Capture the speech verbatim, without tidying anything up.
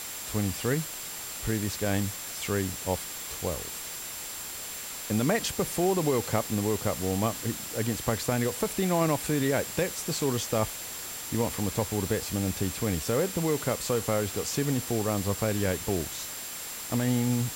twenty-three. Previous game, three off twelve. In the match before the World Cup, in the World Cup warm-up against Pakistan, he got fifty-nine off thirty-eight. That's the sort of stuff you want from a top-order batsman in T twenty. So at the World Cup so far, he's got seventy-four runs off eighty-eight balls. I mean,